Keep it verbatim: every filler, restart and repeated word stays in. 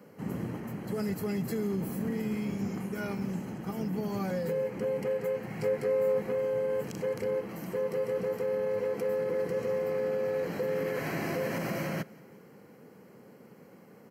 twenty twenty-two Freedom Convoy.